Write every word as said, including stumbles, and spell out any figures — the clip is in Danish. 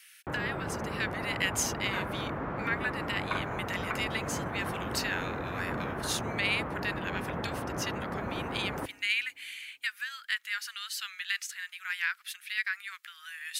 Der er jo altså det her ved det, at øh, vi mangler den der E M-medalje. Det er længe siden, vi har fået lov til at, at, at smage på den, eller i hvert fald dufte til den og komme i en E M-finale. Jeg ved, at det også er noget, som landstræner Nikolaj Jakobsen flere gange jo er blevet